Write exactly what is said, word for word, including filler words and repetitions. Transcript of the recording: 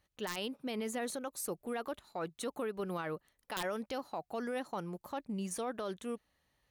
client মেনেজাৰজনক চকুৰ আগত সহ্য কৰিব নোৱাৰো কাৰণ তেওঁ সকলোৰে সন্মুখত নিজৰ দলটোৰ